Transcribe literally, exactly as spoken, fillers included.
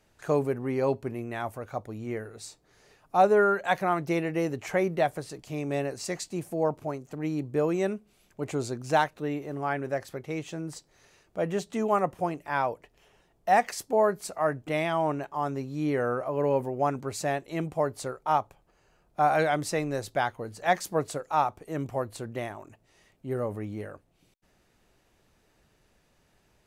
COVID reopening now for a couple years. Other economic data today, the trade deficit came in at sixty-four point three billion dollars, which was exactly in line with expectations. But I just do want to point out, exports are down on the year, a little over one percent. Imports are up. Uh, I'm saying this backwards. Exports are up, imports are down year over year.